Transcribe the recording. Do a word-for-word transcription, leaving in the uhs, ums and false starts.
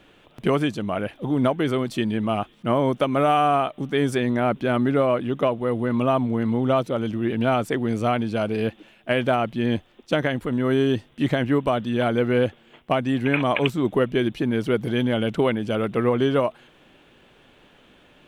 ပြောစီချင်ပါတယ်အခုနောက်ပိတ်ဆုံးအခြေအနေမှာနော်သမ္မတဦးသိန်းစိန်ကပြန်ပြီးတော့ရွေးကောက်ပွဲဝင်မလားမဝင်ဘူးလားဆိုတာလည်းလူတွေအများစိတ်ဝင်စားနေကြတယ်အဲ့ဒါအပြင်ကြံ့ခိုင်ဖွံ့ဖြိုးရေးပြည်ခိုင်ဖြိုးပါတီကလည်းပဲပါတီတွင်းမှာအုပ်စုအကွဲပြဲဖြစ်နေဆိုတဲ့သတင်းတွေကလည်းထုတ်ဝေနေကြတော့တော်တော်လေးတော့